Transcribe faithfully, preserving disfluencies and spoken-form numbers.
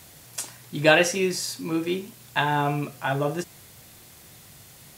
You gotta see this movie. Um, I love this.